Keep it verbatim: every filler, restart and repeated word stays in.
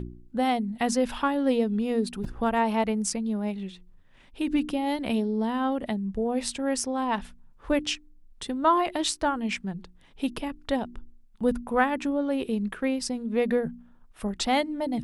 Then, as if highly amused with what I had insinuated, he began a loud and boisterous laugh, which, to my astonishment, he kept up, with gradually increasing vigor, for ten minutes.